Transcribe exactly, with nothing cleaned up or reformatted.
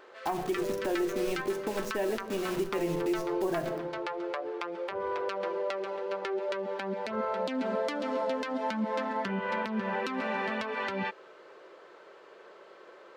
aunque los establecimientos comerciales tienen diferentes horarios.